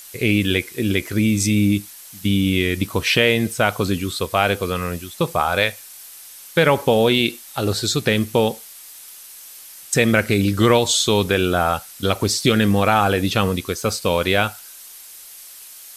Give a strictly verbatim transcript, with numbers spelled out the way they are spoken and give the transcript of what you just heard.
e le, le crisi di, di coscienza, cosa è giusto fare, cosa non è giusto fare, però poi allo stesso tempo sembra che il grosso della, della questione morale, diciamo, di questa storia